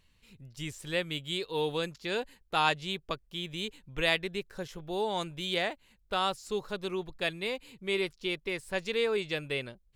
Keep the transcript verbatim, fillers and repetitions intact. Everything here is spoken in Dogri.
जिसलै मिगी ओवन च ताजी पक्की दी ब्रैड्डा दी खशबोऽ औंदी ऐ तां सुखद रूप कन्नै मेरे चेते सजरे होई जंदे न।